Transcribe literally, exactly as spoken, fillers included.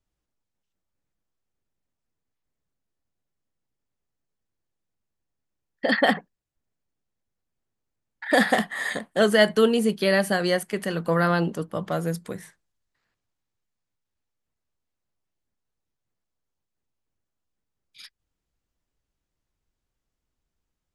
O sea, tú ni siquiera sabías que te lo cobraban tus papás después.